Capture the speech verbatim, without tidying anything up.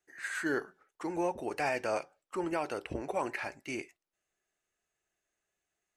是中国古代的重要的铜矿产地。